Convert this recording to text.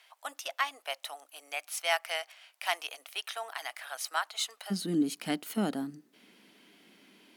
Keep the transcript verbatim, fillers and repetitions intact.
Und die Einbettung in Netzwerke kann die Entwicklung einer charismatischen Persönlichkeit fördern.